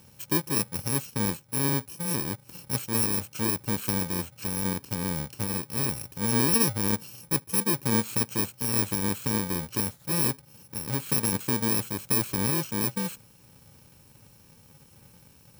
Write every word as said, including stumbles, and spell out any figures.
spoke at the House Senate and Pew, as well as G O P Senators John McCain and Carol Ehrlich. And on the other hand, Republicans such as Arizona Senator Jeff Flake, uh, he said on C B S's Face the Nation that he's